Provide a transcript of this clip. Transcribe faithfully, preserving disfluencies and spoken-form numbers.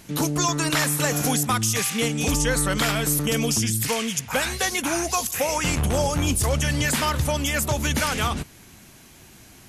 Kup lody Nestle, twój smak się zmieni. Puść es em es, nie musisz dzwonić. Będę niedługo w twojej dłoni. Codziennie smartfon jest do wygrania.